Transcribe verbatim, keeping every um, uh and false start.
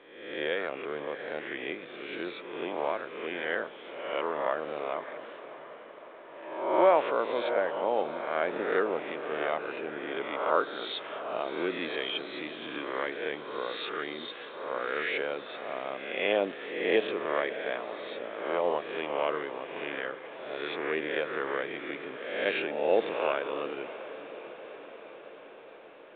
Yeah, I'm doing what country needs, which is clean water, clean air, better environmental outcomes. Well, for our folks back home, I think they're looking for the opportunity to be partners uh, with these agencies to do the right thing for our streams, for our airsheds, um, and get to the right balance. Uh, we all want clean water, we want clean air. Uh, there's a way to get there where I think we can actually multiply the limited